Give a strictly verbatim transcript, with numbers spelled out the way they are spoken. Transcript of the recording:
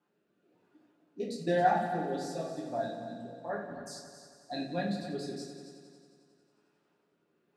It thereafter was subdivided into apartments and went through a succession